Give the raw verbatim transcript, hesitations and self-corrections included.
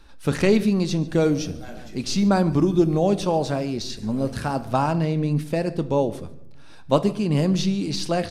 Vergeving is een keuze. Ik zie mijn broeder nooit zoals hij is, want dat gaat waarneming ver te boven. Wat ik in hem zie is slechts